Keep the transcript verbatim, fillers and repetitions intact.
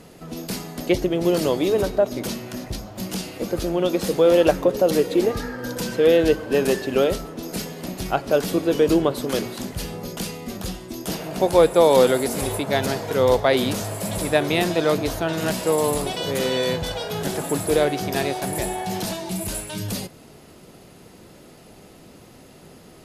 que este pingüino no vive en la Antártica. Este pingüino que se puede ver en las costas de Chile, se ve desde, desde Chiloé hasta el sur de Perú más o menos. Un poco de todo lo que significa nuestro país y también de lo que son nuestros, eh, nuestras culturas originarias también.